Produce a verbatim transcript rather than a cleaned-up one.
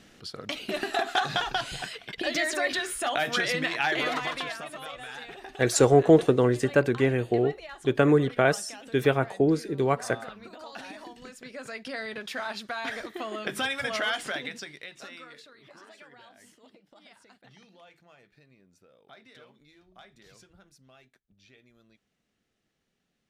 episode. Elle se rencontre dans les États de Guerrero, de Tamaulipas, de Veracruz et de Oaxaca.